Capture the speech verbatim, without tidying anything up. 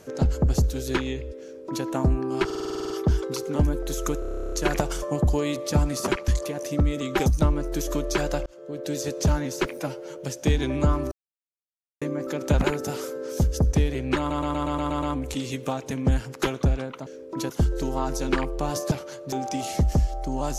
बस तुझे ये जताऊंगा जितना मैं तुझको चाहता वो कोई जा नहीं सकता। क्या थी मेरी गलती, मैं तुझको चाहता कोई तुझे जा नहीं सकता। बस तेरे नाम मैं करता रहता, तेरे नाम की ही बातें मैं करता रहता। जब तू आ जाना पास था जल्दी, तू आ